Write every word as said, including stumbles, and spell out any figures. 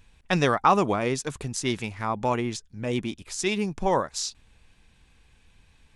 And there are other ways of conceiving how bodies may be exceeding porous.